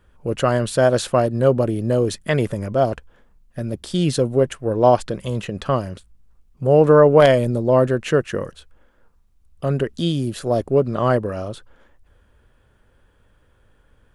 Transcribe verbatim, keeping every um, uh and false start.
which I am satisfied nobody knows anything about, and the keys of which were lost in ancient times, moulder away in the larger churchyards, under eaves like wooden eyebrows,